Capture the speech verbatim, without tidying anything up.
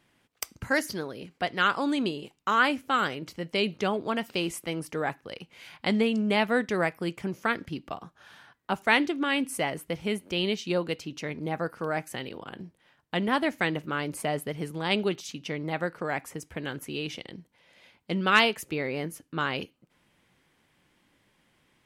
Personally, but not only me, I find that they don't want to face things directly, and they never directly confront people. A friend of mine says that his Danish yoga teacher never corrects anyone. Another friend of mine says that his language teacher never corrects his pronunciation. In my experience, my